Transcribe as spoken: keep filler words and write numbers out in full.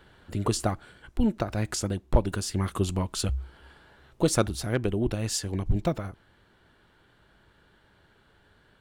in questa puntata extra del podcast di Marcos Box. Questa sarebbe dovuta essere una puntata